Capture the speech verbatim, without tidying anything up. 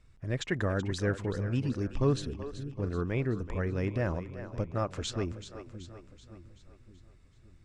An extra guard was therefore immediately posted when the remainder of the party lay down, but not for sleep.